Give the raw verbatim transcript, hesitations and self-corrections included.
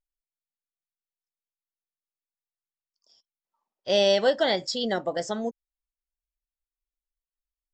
Eh, voy con el chino porque son muy...